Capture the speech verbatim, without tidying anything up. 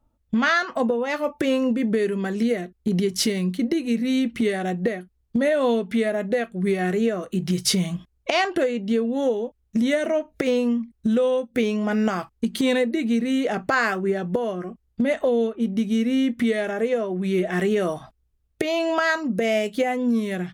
Man obeweko piny bedo malyet i dye ceng ki digiri pyera dek me o pyeradek wiye aryo i dye ceng. Ento i dye wor lyeto piny loo piny manok i kine digiri apar wiye aboro me o i digiri pyeraryo wiye aryo. Piny man ber ki anyira.